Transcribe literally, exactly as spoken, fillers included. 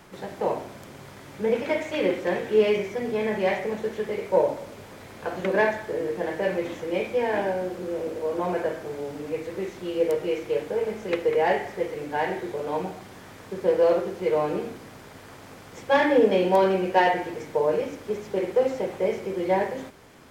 σε αυτό. Μερικοί ταξίδευσαν ή έζησαν για ένα διάστημα στο εξωτερικό. Από τους ζωγράφους θα αναφέρουμε στη συνέχεια ονόματα που, για τους οποίους ισχύει, για τα οποία ισχύει αυτό, είναι της Ελευθεριάδης, της Κατριμιχάλη, του Οικονόμου, του Θεοδόρου, του Τσιρόνη. Σπάνιοι είναι οι μόνιμοι κάτοικοι της πόλης και στις περιπτώσεις αυτές η δουλειά τους